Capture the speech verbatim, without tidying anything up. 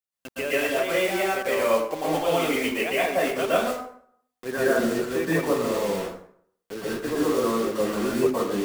de la previa, pero ¿cómo, cómo lo viviste? ¿Te quedaste disfrutando? Mira, yo disfruté cuando...